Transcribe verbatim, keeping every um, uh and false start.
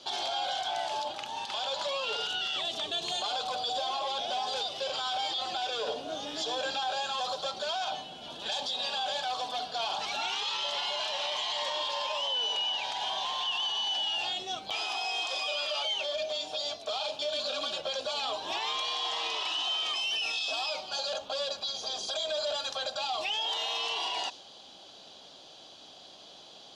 మనకు మనకు నిజామాబాద్ టౌన్ లో ఇద్దరు నారాయణలు ఉన్నారు. సూర్యనారాయణ ఒక పక్క, లక్ష్మీనారాయణ ఒక పక్క. భాగ్యనగరం అని పెడతాం, షాద్ నగర్ పేరు తీసి శ్రీనగర్ అని పెడతాం.